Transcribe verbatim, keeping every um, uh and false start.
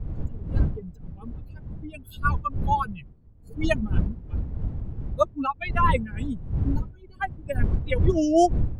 ยากเย็นจังว่ามันแค่เปี้ยงข้าวก้อนๆเนี่ยเปี้ยงมาแล้วกูรับไม่ได้ไงกูรับไม่ได้กูแดกก๋วยเตี๋ยวอยู่